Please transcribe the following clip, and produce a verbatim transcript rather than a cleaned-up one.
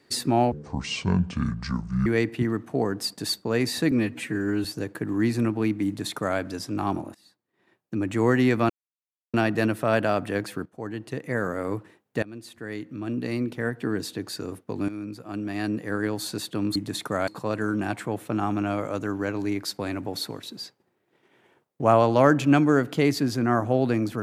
small percentage of U A P reports display signatures that could reasonably be described as anomalous. The majority of unidentified objects reported to AARO demonstrate mundane characteristics of balloons, unmanned aerial systems, describe clutter, natural phenomena, or other readily explainable sources. While a large number of cases in our holdings